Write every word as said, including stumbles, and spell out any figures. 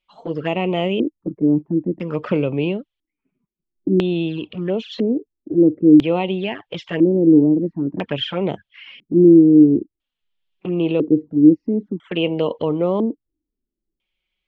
juzgar a nadie, porque bastante tengo con lo mío, y no sé lo que yo haría estando en el lugar de esa otra persona, ni, ni lo que estuviese sufriendo o no,